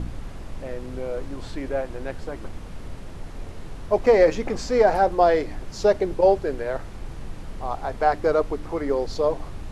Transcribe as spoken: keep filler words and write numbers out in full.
and uh, you'll see that in the next segment. Okay, as you can see, I have my second bolt in there. Uh, I backed that up with putty also.